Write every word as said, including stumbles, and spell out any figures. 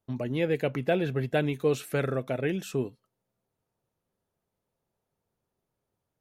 Compañía de Capitales Británicos Ferrocarril Sud.